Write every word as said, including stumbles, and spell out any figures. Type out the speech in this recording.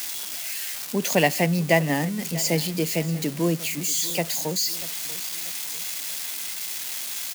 Outre la famille d'Annan, il s'agit des familles de Boethus, Khadros